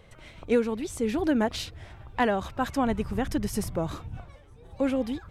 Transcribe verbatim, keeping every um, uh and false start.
Et aujourd'hui, c'est jour de match. Alors, partons à la découverte de ce sport. Aujourd'hui,